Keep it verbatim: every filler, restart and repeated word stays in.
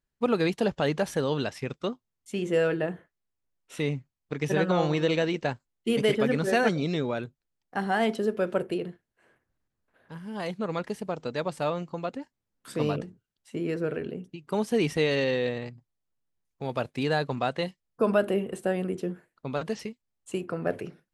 Por lo que he visto, la espadita se dobla, ¿cierto? Sí, se dobla. Sí, porque se Pero ve como muy no. delgadita. Sí, Es de que hecho para se que no puede sea partir. dañino igual. Ajá, de hecho se puede partir. Ah, es normal que se parta. ¿Te ha pasado en combate? Combate. Sí, sí, es horrible. ¿Y cómo se dice? ¿Como partida, combate? Combate, está bien dicho. Combate, sí. Sí, combate.